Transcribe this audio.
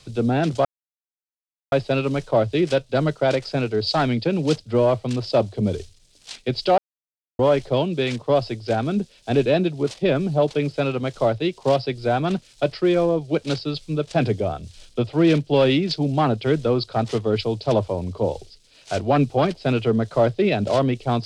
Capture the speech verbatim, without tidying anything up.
to demand by by Senator McCarthy that Democratic Senator Symington withdraw from the subcommittee. It started with Roy Cohn being cross-examined, and it ended with him helping Senator McCarthy cross-examine a trio of witnesses from the Pentagon, the three employees who monitored those controversial telephone calls. At one point, Senator McCarthy and Army Counsel